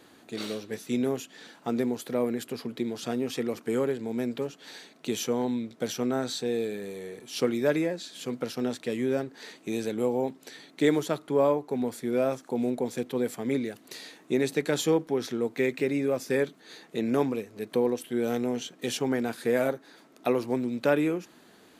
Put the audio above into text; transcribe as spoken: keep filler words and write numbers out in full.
que los vecinos han demostrado en estos últimos años, en los peores momentos, que son personas eh, solidarias, son personas que ayudan y desde luego que hemos actuado como ciudad como un concepto de familia. Y en este caso, pues lo que he querido hacer en nombre de todos los ciudadanos es homenajear a los voluntarios